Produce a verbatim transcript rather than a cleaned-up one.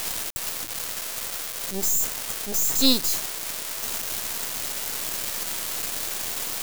мстить